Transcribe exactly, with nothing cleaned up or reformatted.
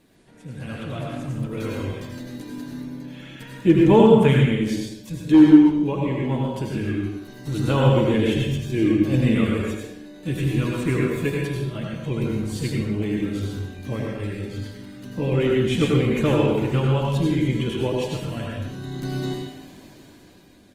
to that life on the road. The important thing is to do what you want to do. There's no obligation to do any of it if you don't feel fit, like pulling signal levers, point levers, or even shoveling coal. If you don't want to, you can just watch the fire.